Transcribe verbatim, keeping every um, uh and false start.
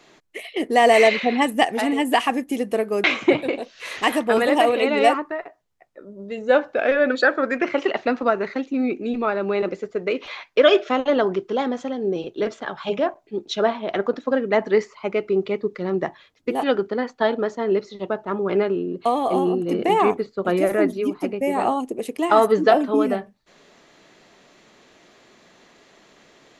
لا لا لا، مش هنهزق مش أي- هنهزق حبيبتي للدرجه دي. عايزه ابوظ عمالة لها اول عيد اتخيلها هي ميلاد. حتى. بالظبط، ايوه، انا مش عارفه بدي دخلت الافلام في بعض، دخلت نيمو على موانا، بس تصدقي ايه رايك فعلا لو جبت لها مثلا لبسه او حاجه شبه، انا كنت فاكره اجيب لها دريس حاجه بينكات والكلام ده، تفتكري لا، لو جبت لها ستايل مثلا لبس شبه بتاع موانا ال... اه اه اه، ال... الجيب بتتباع. الصغيره التريسنس دي دي وحاجه بتتباع، كده؟ اه هتبقى شكلها اه حسين قوي بالظبط، هو بيها. ده.